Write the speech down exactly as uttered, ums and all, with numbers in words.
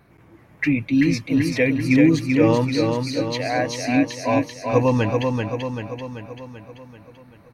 Treaties instead use terms such as seat of government.